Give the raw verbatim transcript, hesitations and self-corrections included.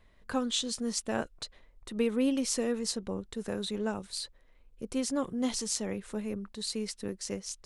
consciousness that, to be really serviceable to those he loves, it is not necessary for him to cease to exist.